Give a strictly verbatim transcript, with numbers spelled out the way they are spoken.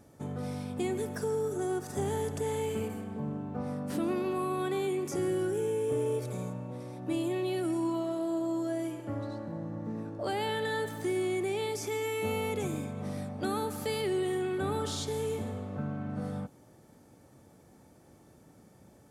In the cool of the day, from morning to evening, me and you always, where nothing is hidden, no fear and no shame.